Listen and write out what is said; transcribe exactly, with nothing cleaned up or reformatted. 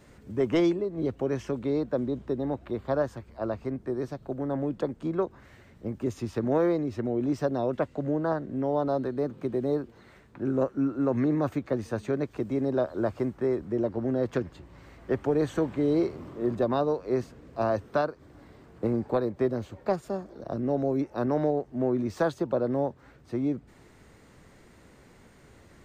de Gehlen, y es por eso que también tenemos que dejar a, esa, a la gente de esas comunas muy tranquilos, en que si se mueven y se movilizan a otras comunas no van a tener que tener las lo mismas fiscalizaciones que tiene la, la gente de la comuna de Chonchi. Es por eso que el llamado es a estar en cuarentena en sus casas, a no, movi- a no movilizarse para no seguir